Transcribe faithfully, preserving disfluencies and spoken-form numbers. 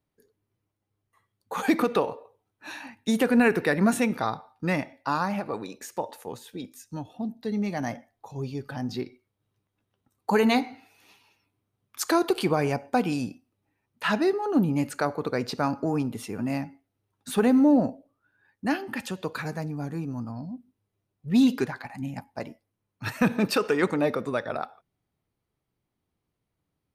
こういうこと言いたくなるときありませんかね。I have a weak spot for sweets. もう本当に目がない。こういう感じ。これね、使うときはやっぱり食べ物にね、使うことが一番多いんですよね。それも、なんかちょっと体に悪いもの、ウィークだからね、やっぱり。ちょっと良くないことだから。